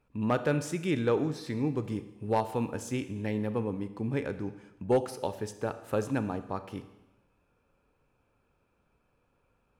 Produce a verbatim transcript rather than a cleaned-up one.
ꯃꯇꯝꯁꯤꯒꯤ ꯂꯧꯎ ꯁꯤꯡꯎꯕꯒꯤ ꯋꯥꯐꯝ ꯑꯁꯤ ꯅꯩꯅꯕ ꯃꯃꯤ ꯀꯨꯝꯍꯩ ꯑꯗꯨ ꯕꯣꯛꯁ ꯑꯣꯐꯤꯁꯇ ꯐꯖꯅ ꯃꯥꯏ ꯄꯥꯛꯈꯤ꯫